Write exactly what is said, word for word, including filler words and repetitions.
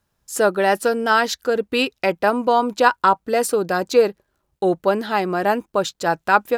सगळ्याचो नाश करपी यॅटम बाँबच्या आपल्या सोदाचेर ओपनहायमरान पश्चाताप व्य